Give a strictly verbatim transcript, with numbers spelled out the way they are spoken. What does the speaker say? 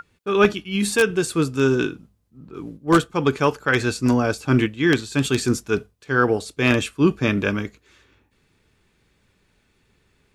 Like you said, this was the, the worst public health crisis in the last hundred years, essentially since the terrible Spanish flu pandemic.